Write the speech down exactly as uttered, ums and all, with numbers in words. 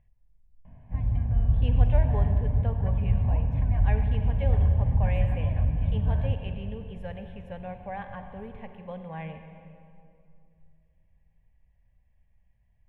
সিহঁতৰ বন্ধুত্ব গভীৰ হয় আৰু সিহঁতে অনুভৱ কৰে যে সিহঁতে এদিনো ইজনে সিজনৰ পৰা আঁতৰি থাকিব নোৱাৰে।